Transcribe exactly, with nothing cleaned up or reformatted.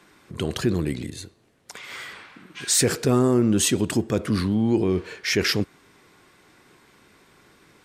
d'entrer dans l'Église. Certains ne s'y retrouvent pas toujours, euh, cherchant